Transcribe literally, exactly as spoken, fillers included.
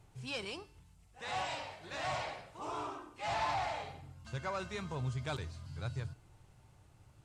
¿Quieren? ¡Telefunken! Se acaba el tiempo, musicales. Gracias.